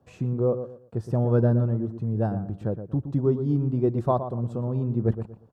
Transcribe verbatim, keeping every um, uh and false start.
che stiamo vedendo negli ultimi tempi, cioè tutti quegli indie che di fatto non sono indie perché